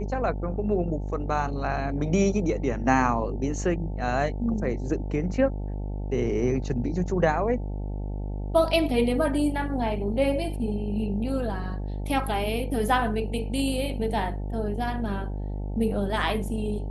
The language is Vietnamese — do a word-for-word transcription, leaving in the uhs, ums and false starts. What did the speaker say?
Thì chắc là cũng có một một phần bàn là mình đi cái địa điểm nào ở Biên Sinh, đấy, cũng Ừm. phải dự kiến trước để chuẩn bị cho chu đáo ấy. Vâng, em thấy nếu mà đi năm ngày bốn đêm ấy thì hình như là theo cái thời gian mà mình định đi ấy với cả thời gian mà mình ở lại thì